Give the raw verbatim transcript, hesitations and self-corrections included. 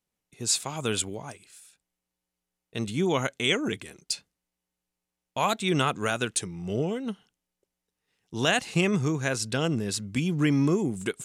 his father's wife, and you are arrogant. Ought you not rather to mourn? Let him who has done this be removed